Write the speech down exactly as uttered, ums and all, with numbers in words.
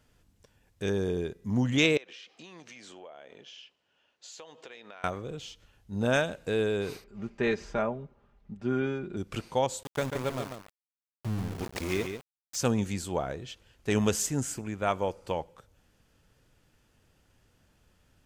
Uh, mulheres invisuais são treinadas na uh, detecção de uh, precoce do câncer da mama. Porquê? São invisuais, têm uma sensibilidade ao toque